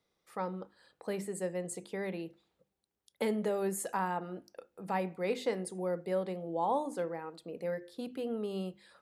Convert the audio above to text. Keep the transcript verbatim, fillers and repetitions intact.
from places of insecurity. And those um, vibrations were building walls around me. They were keeping me